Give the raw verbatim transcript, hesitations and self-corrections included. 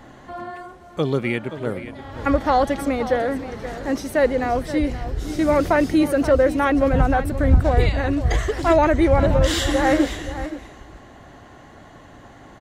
Olivia Dupler. I'm a politics major, and she said, you know, she she won't find peace until there's nine women on that Supreme Court, and I want to be one of those today.